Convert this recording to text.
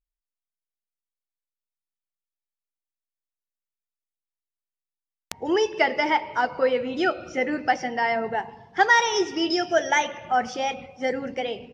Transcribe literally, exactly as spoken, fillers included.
उम्मीद करते हैं आपको ये वीडियो जरूर पसंद आया होगा। हमारे इस वीडियो को लाइक और शेयर जरूर करें।